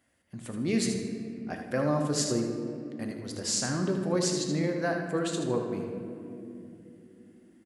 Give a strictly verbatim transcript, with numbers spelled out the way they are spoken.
And from musing, I fell off asleep, and it was the sound of voices near that first awoke me.